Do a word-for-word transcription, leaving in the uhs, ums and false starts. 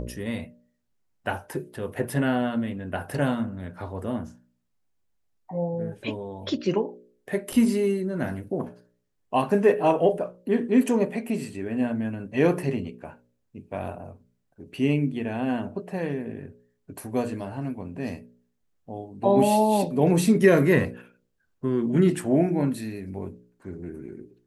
주에 나트, 저 베트남에 있는 나트랑을 가거든. 어, 그래서 패키지로? 패키지는 아니고, 아, 근데, 아, 어, 일, 일종의 패키지지. 왜냐하면은 에어텔이니까. 그러니까 그 비행기랑 호텔 그 두 가지만 하는 건데, 어, 너무, 시, 어, 너무 신기하게, 그 운이 좋은 건지, 뭐, 그,